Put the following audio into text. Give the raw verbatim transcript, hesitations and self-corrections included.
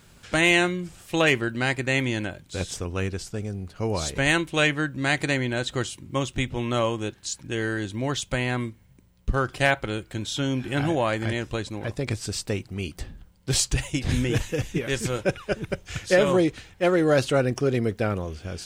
Spam-flavored macadamia nuts. That's the latest thing in Hawaii. Spam-flavored macadamia nuts. Of course, most people know that there is more spam per capita consumed in Hawaii than I, any other place in the world. I think it's the state meat. The state meat. Yes. If a, so, every every restaurant, including McDonald's, has